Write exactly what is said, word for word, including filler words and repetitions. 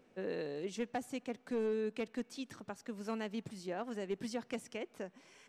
Euh, je vais passer quelques, quelques titres parce que vous en avez plusieurs, vous avez plusieurs casquettes.